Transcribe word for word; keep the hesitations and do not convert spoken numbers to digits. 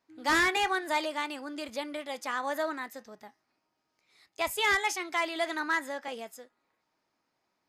गाणे बंद झाले, गाणे. उंदीर जनरेटरच्या आवाजावर नाचत होता. त्या सिंहाला शंका आली, लग्न माझं काय ह्याचं?